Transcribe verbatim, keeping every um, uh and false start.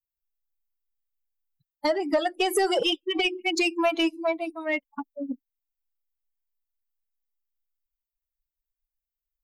अरे गलत कैसे हो गया? एक मिनट एक मिनट एक मिनट एक मिनट एक मिनट